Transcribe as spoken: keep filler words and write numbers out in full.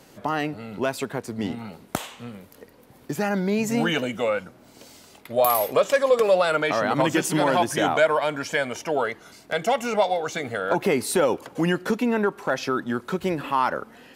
buying mm. lesser cuts of meat. Mm. Mm. Is that amazing? Really good. Wow. Let's take a look at a little animation. All right, I'm going to get some more of this out. This is going to help you better understand the story. And talk to us about what we're seeing here. Okay, so when you're cooking under pressure, you're cooking hotter.